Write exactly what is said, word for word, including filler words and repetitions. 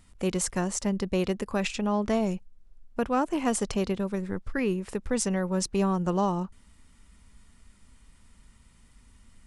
They discussed and debated the question all day, but while they hesitated over the reprieve, the prisoner was beyond the law.